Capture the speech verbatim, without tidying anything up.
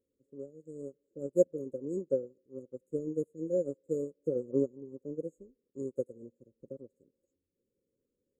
ciudades de cualquier planteamiento. La cuestión de fondo es que, que gobierne el Congreso y que tenemos que respetar los tiempos.